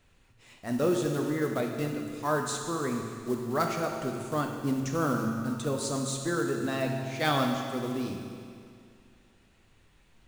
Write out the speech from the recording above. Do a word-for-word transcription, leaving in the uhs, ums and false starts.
And those in the rear, by dint of hard spurring, would rush up to the front in turn until some spirited nag challenged for the lead.